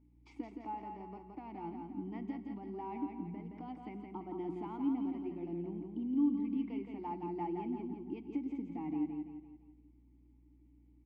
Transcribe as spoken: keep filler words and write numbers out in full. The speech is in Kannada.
ಸರ್ಕಾರದ ವಕ್ತಾರ ನಜತ್ ವಲ್ಲಾಡ್ ಬೆಲ್ಕಾಸೆಂ ಅವನ ಸಾವಿನ ವರದಿಗಳನ್ನು ಇನ್ನೂ ದೃಢೀಕರಿಸಲಾಗಿಲ್ಲ ಎಂದು ಎಚ್ಚರಿಸಿದ್ದಾರೆ.